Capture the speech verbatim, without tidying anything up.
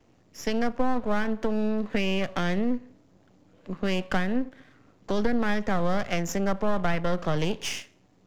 Singapore Grand Tung Hui An, Hui Kan, Golden Mile Tower and Singapore Bible College.